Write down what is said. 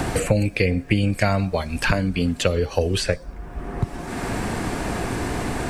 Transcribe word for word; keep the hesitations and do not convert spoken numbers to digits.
風景邊間雲吞麵最好食